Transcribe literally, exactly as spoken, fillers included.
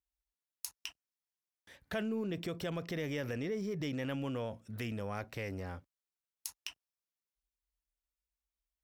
KANU nĩkĩo kĩama kĩrĩa gĩathanire ihinda inene mũno thĩinĩ wa Kenya.